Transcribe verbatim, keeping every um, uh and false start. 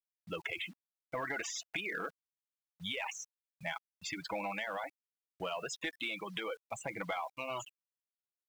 location. And we're going to go to spear. Yes. Now, you see what's going on there, right? Well, this fifty ain't going to do it. I was thinking about, uh,